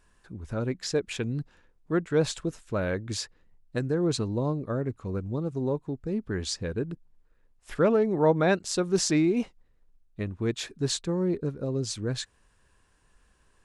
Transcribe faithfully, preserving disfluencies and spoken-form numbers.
without exception, were dressed with flags, and there was a long article in one of the local papers headed, "Thrilling Romance of the Sea," in which the story of Ella's rescue